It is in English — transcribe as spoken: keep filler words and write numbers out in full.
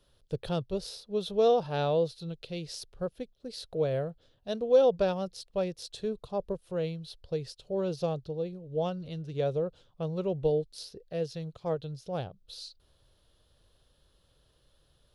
The compass was well housed in a case perfectly square, and well balanced by its two copper frames placed horizontally, one in the other, on little bolts as in Cardan's lamps.